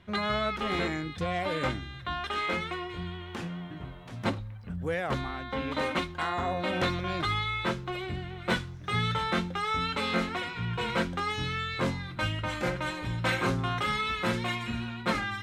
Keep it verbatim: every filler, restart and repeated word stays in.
up and tell well, my Jesus called me.